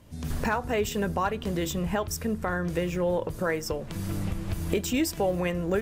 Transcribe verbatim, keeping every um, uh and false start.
Palpation of body condition helps confirm visual appraisal. It's useful when